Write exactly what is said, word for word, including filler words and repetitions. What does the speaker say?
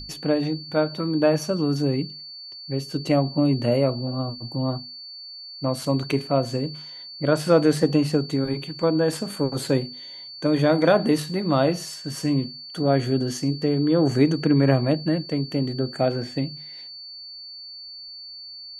isso pra, gente- pra tu me dar essa luz aí. Ver se tu tem alguma ideia, alguma, alguma noção do que fazer. Graças a Deus você tem seu tio aí que pode dar essa força aí. Então já agradeço demais, assim, tua ajuda, assim, ter me ouvido primeiramente, né? Ter entendido o caso assim.